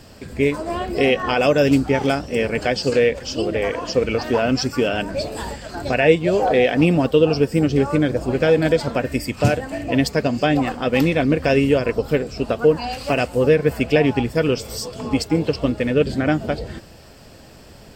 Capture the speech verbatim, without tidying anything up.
que eh, a la hora de limpiarla eh, recae sobre, sobre, sobre los ciudadanos y ciudadanas. Para ello, eh, animo a todos los vecinos y vecinas de Azuqueca de Henares a participar en esta campaña, a venir al mercadillo a recoger su tapón para poder reciclar y utilizar los distintos contenedores naranjas.